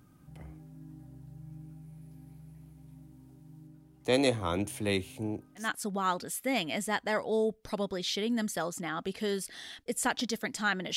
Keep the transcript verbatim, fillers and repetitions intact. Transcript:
Deine Handflächen. And that's the wildest thing, is that they're all probably shitting themselves now because it's such a different time and it's